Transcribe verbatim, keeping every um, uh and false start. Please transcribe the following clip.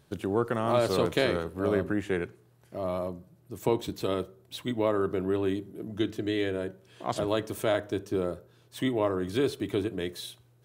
that you're working on. Uh, that's so okay. It's, uh, really um, appreciate it. Uh, the folks at uh, Sweetwater have been really good to me, and I, awesome. I like the fact that uh, Sweetwater exists because it makes